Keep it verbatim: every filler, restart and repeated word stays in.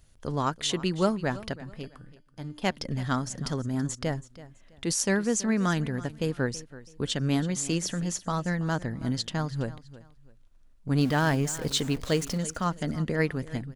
The lock should be well wrapped up in paper and kept in the house until a man's death, to serve as a reminder of the favors which a man receives from his father and mother in his childhood. When he dies, it should be placed in his coffin and buried with him,